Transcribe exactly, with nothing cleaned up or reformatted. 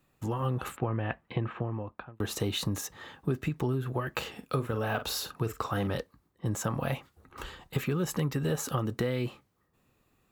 long format informal conversations with people whose work overlaps with climate in some way. If you're listening to this on the day